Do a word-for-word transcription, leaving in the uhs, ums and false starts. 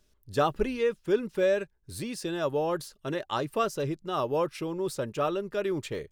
જાફરીએ Filmfare, Zee સિને awards અને આઈફા સહિતના award શોનું સંચાલન કર્યું છે.